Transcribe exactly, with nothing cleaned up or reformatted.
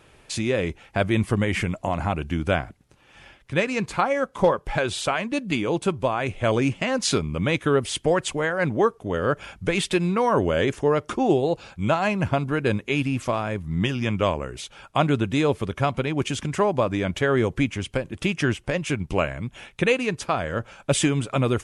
C A have information on how to do that. Canadian Tire Corp has signed a deal to buy Helly Hansen, the maker of sportswear and workwear based in Norway, for a cool nine hundred eighty-five million dollars. Under the deal for the company, which is controlled by the Ontario Teachers Pension Plan, Canadian Tire assumes another